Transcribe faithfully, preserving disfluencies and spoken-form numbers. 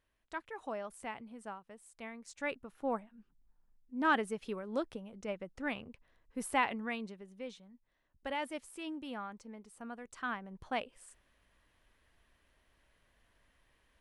Doctor Hoyle sat in his office, staring straight before him. Not as if he were looking at David Thring, who sat in range of his vision, but as if seeing beyond him into some other time and place.